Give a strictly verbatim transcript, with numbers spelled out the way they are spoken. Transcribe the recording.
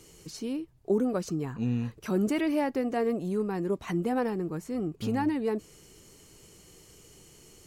것이 옳은 것이냐. 음. 견제를 해야 된다는 이유만으로 반대만 하는 것은 비난을 음. 위한